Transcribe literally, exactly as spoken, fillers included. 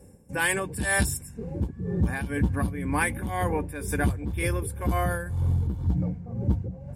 dyno test. We'll have it probably in my car. We'll test it out in Caleb's car.